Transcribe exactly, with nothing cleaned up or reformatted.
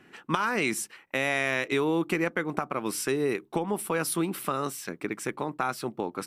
Mas é, eu queria perguntar pra você como foi a sua infância. Queria que você contasse um pouco.